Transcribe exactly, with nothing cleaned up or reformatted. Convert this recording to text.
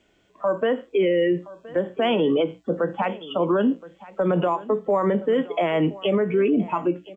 purpose is the same. It's to protect children from adult performances and imagery in public